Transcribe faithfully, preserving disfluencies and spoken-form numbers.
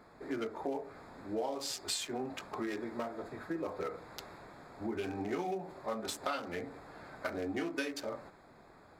the core was assumed to create a magnetic field of the Earth. With a new understanding and a new data,